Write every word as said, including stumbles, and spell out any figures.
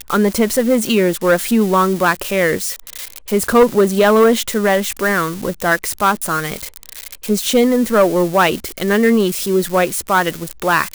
On the tips of his ears were a few long black hairs. His coat was yellowish to reddish-brown, with dark spots on it. His chin and throat were white, and underneath he was white spotted with black.